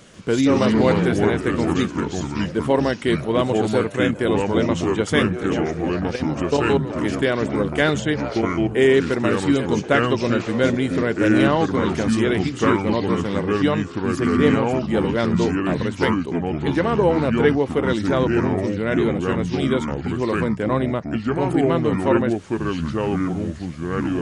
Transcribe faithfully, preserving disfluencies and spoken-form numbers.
pedir más muertes en este conflicto, de forma que podamos hacer frente a los problemas subyacentes. Todo lo que esté a nuestro alcance. He permanecido en contacto con el primer ministro Netanyahu, con el canciller egipcio y con otros en la región, y seguiremos dialogando al respecto. El llamado a una tregua fue realizado por un funcionario de Naciones Unidas, dijo la fuente anónima, confirmando informes